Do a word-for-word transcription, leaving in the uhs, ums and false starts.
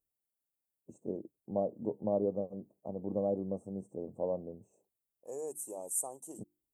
İşte Ma- Mario'dan hani buradan ayrılmasını isterim falan demiş. Evet ya sanki